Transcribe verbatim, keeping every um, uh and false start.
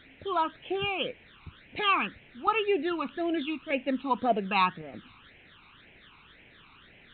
plus kids. Parents, what do you do as soon as you take them to a public bathroom?